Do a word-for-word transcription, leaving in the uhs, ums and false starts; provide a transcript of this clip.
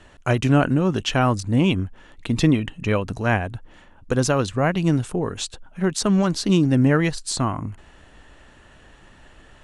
"I do not know the child's name," continued Gerald the Glad, "but as I was riding in the forest, I heard someone singing the merriest song.